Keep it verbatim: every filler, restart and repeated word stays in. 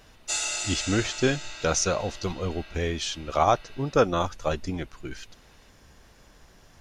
Ich möchte, dass er auf dem Europäischen Rat und danach drei Dinge prüft.